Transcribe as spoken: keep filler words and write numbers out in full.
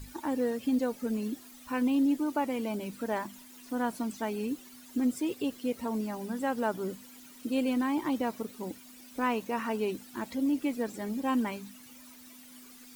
आरो हिन्जावफोरनि फारनैनिबो बादायलायनायफोरा सरासनस्रायै मोनसे एखे थावनियावनो जाब्लाबो गेलेनाय आयदाफोरखौ फ्राय गाहायै आथोननि गेजेरजों राननाय